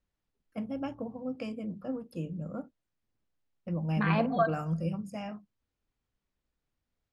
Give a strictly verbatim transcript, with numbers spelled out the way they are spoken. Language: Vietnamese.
Em thấy bác cũng không có kê thêm một cái buổi chiều nữa, thì một ngày mình Mà em ngủ một ơi, lần thì không sao.